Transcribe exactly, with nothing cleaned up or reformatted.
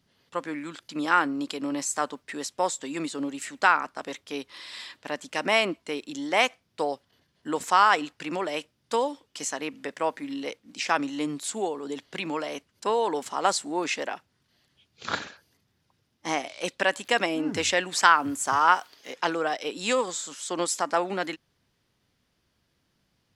proprio gli ultimi anni che non è stato più esposto. Io mi sono rifiutata perché praticamente il letto lo fa il primo letto, che sarebbe proprio il, diciamo, il lenzuolo del primo letto, lo fa la suocera. Eh, e praticamente Mm. c'è l'usanza. eh, allora, eh, io so- sono stata una delle